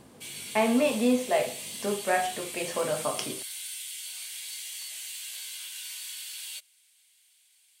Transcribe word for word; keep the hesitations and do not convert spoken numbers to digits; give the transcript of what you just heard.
I made this like toothbrush toothpaste holder for kids.